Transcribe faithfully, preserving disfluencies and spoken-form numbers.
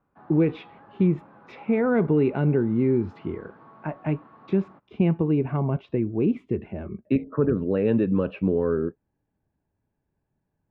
which he's terribly underused here. I, I just can't believe how much they wasted him. It could have landed much more